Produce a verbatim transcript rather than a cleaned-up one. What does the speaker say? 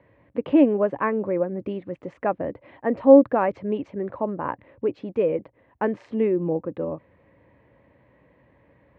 The king was angry when the deed was discovered, and told Guy to meet him in combat, which he did, and slew Morgodor.